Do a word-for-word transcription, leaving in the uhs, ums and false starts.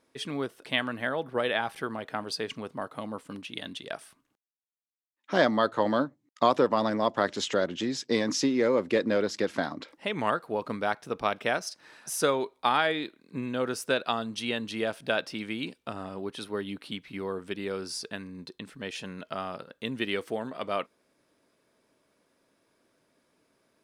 with Cameron Herold right after my conversation with Mark Homer from G N G F. Hi, I'm Mark Homer, author of Online Law Practice Strategies and C E O of Get Noticed, Get Found. Hey, Mark. Welcome back to the podcast. So I noticed that on G N G F dot T V, uh, which is where you keep your videos and information uh, in video form about